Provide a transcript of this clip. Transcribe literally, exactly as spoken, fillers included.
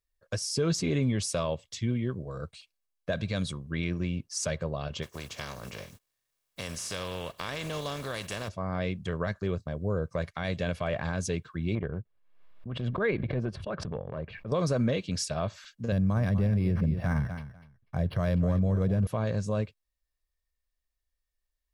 associating yourself to your work, that becomes really psychologically challenging. And so I no longer identify directly with my work. Like I identify as a creator, which is great because it's flexible. Like as long as I'm making stuff, then my identity is intact. I try more and more to identify as like